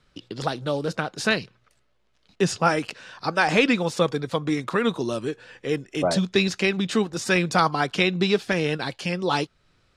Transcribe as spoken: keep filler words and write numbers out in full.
It's like, no, that's not the same. It's like, I'm not hating on something if I'm being critical of it. And, and right. two things can be true at the same time. I can be a fan. I can like,